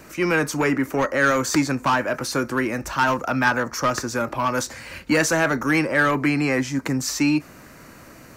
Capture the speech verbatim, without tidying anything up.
A few minutes away before Arrow Season five, Episode three, entitled A Matter of Trust, is upon us. Yes, I have a Green Arrow beanie, as you can see.